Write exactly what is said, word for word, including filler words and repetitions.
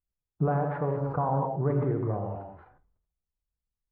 Lateral skull radiograph.